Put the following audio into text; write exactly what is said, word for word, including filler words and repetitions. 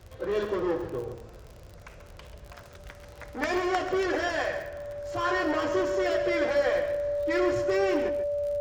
Rail को रोक दो। मेरी अपील है, सारे मासिस से अपील है कि उस दिन